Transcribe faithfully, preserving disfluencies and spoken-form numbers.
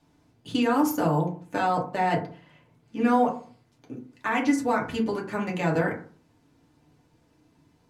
He also felt that, you know, I just want people to come together